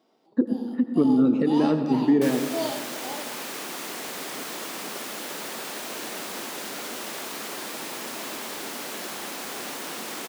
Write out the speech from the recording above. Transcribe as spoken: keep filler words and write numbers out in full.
كنا هنحل أزمة كبيرة يعني.